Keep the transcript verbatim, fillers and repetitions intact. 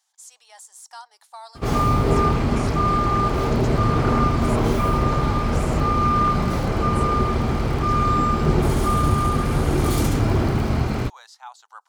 CBS's Scott MacFarlane. House of Representatives.